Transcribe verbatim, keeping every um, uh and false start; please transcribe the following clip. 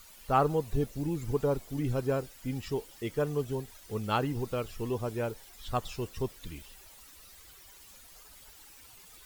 তার মধ্যে পুরুষ ভোটার কুড়ি হাজার তিনশো একান্ন জন ও নারী ভোটার ষোল হাজার সাতশো ছত্রিশ।